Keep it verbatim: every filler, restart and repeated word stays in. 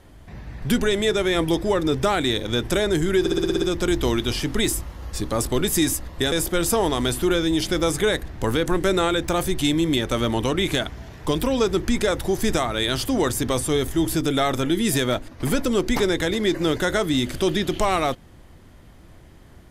Dy prej mjeteve janë blokuar në dalje dhe tre në hyrje të territorit të Shqipërisë. Sipas policisë, janë pesë persona, mes tyre edhe një shtetas grek, për veprën penale trafikimi mjetave motorike. Kontrollet në pikat kufitare janë shtuar si pasojë e fluksit të lartë të lëvizjeve, vetëm në pikën e kalimit në Kakavik këto ditë të para